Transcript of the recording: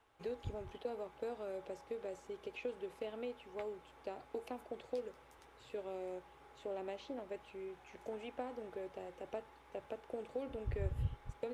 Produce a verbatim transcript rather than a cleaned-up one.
D'autres qui vont plutôt avoir peur euh, parce que bah, c'est quelque chose de fermé, tu vois, où tu n'as aucun contrôle sur, euh, sur la machine. En fait, tu ne conduis pas, donc euh, tu n'as pas, t'as pas de contrôle. Donc, euh, c'est comme